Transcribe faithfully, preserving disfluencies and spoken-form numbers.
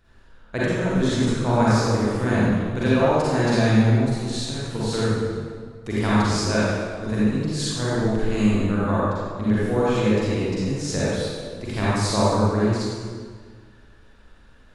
I do not wish you to call myself your friend, but at all times I am your most respectful servant. The Countess left with an indescribable pang in her heart, and before she had taken ten steps, the Count saw her raise